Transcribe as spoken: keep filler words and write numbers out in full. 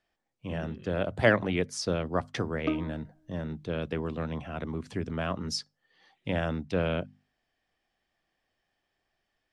And uh, apparently it's uh, rough terrain, and, and uh, they were learning how to move through the mountains. And uh,